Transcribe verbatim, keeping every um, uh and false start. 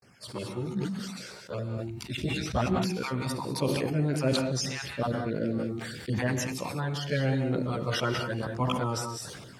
Ähm, ich bin gespannt, was bei uns auf der Internetseite passiert, weil ähm, wir werden es jetzt online stellen, äh, wahrscheinlich wenn der Podcast